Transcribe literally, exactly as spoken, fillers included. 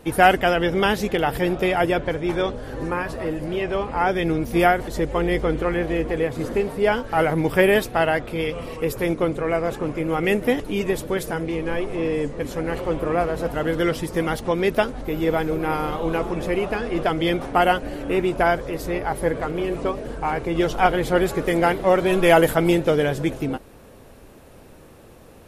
Cada vez más y que la gente haya perdido más el miedo a denunciar. Se pone controles de teleasistencia a las mujeres para que estén controladas continuamente y después también hay eh, personas controladas a través de los sistemas Cometa que llevan una, una pulserita y también para evitar ese acercamiento a aquellos agresores que tengan orden de alejamiento de las víctimas.